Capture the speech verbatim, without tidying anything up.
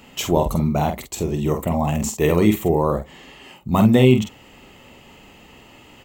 Welcome back to the York Alliance Daily for Monday,